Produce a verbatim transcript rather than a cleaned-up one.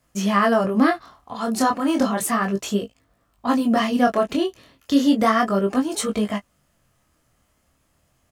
झ्यालहरूमा अझ पनि धर्साहरू थिए अनि बाहिरपट्टि केही दागहरू पनि छुटेका थिए।